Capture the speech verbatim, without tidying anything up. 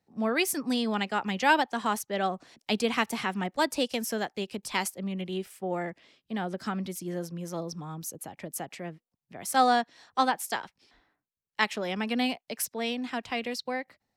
more recently, when I got my job at the hospital, I did have to have my blood taken so that they could test immunity for, you know, the common diseases, measles, mumps, et cetera, et cetera, varicella, all that stuff. Actually, am I going to explain how titers work?